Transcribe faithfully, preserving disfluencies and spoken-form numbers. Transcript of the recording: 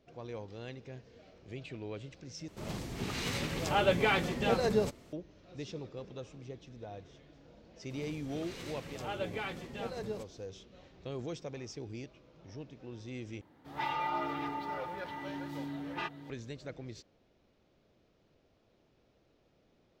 Com a lei orgânica, ventilou. A gente precisa... Ou deixa no campo da subjetividade. Seria I ou ou apenas o processo. Então eu vou estabelecer o rito, junto inclusive o presidente da comissão.